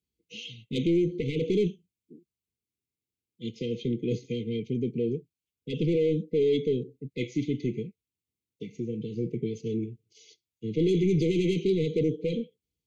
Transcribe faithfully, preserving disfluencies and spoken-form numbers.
अभी पहाड़ पे अच्छा ऑप्शन क्लोज है, फिर तो क्लोज है। या तो फिर वही तो टैक्सी फिर ठीक है, टैक्सी से आप जा सकते, कोई आसान नहीं। तो नहीं, देखिए जगह जगह पे वहाँ पे रुक कर